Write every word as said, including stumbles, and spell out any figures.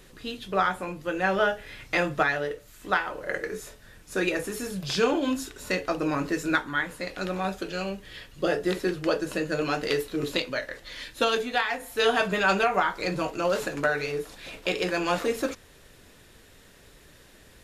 Peach Blossom, Vanilla, and Violet Flowers. So yes, this is June's scent of the month. This is not my scent of the month for June, but this is what the scent of the month is through Scentbird. So if you guys still have been under a rock and don't know what Scentbird is, it is a monthly subscription.